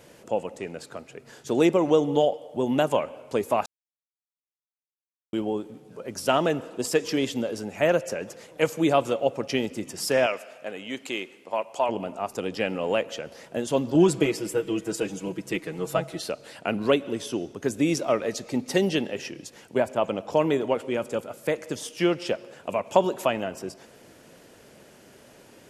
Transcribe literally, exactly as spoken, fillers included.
poverty in this country. So Labour will not, will never play fast. We will examine the situation that is inherited if we have the opportunity to serve in a U K Parliament after a general election. And it's on those bases that those decisions will be taken. No, thank you, sir. And rightly so, because these are it's contingent issues. We have to have an economy that works. We have to have effective stewardship of our public finances.